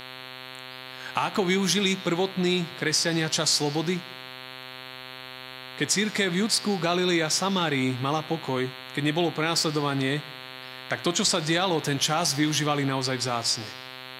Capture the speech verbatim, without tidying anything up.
A ako využili prvotní kresťania čas slobody? Keď cirkev v Judsku, Galilei a Samárii mala pokoj, keď nebolo prenasledovanie, tak to, čo sa dialo, ten čas využívali naozaj vzácne.